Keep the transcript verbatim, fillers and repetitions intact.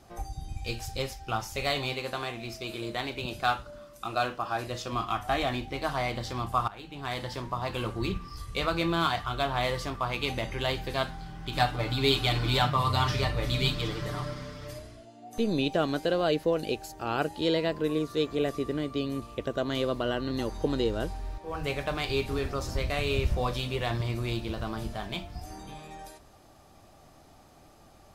X S plus එකයි මේ දෙක තමයි රිලීස් වෙයි කියලා හිතන්නේ. ඉතින් එකක් අඟල් පහයි දශම අටයි අනිත් එක හයයි දශම පහයි. ඉතින් හයයි දශම පහ එක ලොකුයි. ඒ වගේම අඟල් හයයි දශම පහ එකේ බැටරි ලයිෆ් එකත් ටිකක් වැඩි වෙයි. කියන්නේ මිලි ආම්ප් අවර් ගාන ටිකක් වැඩි වෙයි කියලා හිතනවා. ඉතින් මීට අමතරව iPhone X R කියලා එකක් රිලීස් වෙයි කියලා හිතනවා. ඉතින් හෙට තමයි ඒවා බලන්න ඕනේ ඔක්කොම දේවල්. ෆෝන් දෙකටම A twelve processor එකයි four G B RAM එකකුයි කියලා තමයි හිතන්නේ.